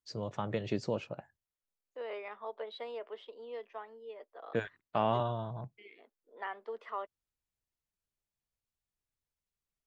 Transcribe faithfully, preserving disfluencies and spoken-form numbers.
这么方便的去做出来。对，然后本身也不是音乐专业的，对哦，难度挑